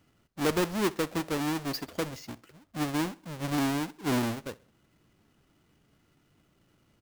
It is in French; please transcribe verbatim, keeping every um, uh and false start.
Labadie est accompagné de ses trois disciples, Yvon, Villini et Méneret.